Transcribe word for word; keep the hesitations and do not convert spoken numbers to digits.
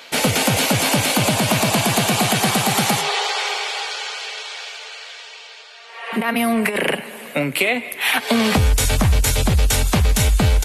Dame un grr. ¿Un qué? Un